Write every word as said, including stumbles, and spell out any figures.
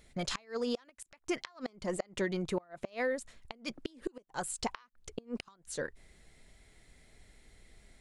An entirely unexpected element has entered into our affairs, and it behooveth us to act in concert.